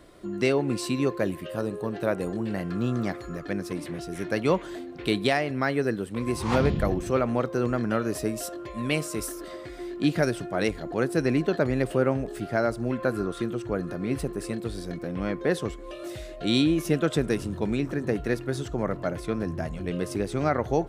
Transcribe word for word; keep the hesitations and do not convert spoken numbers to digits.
de homicidio calificado en contra de una niña de apenas seis meses. Detalló que ya en mayo del dos mil diecinueve causó la muerte de una menor de seis meses, hija de su pareja. Por este delito también le fueron fijadas multas de doscientos cuarenta mil setecientos sesenta y nueve pesos y ciento ochenta y cinco mil treinta y tres pesos como reparación del daño. La investigación arrojó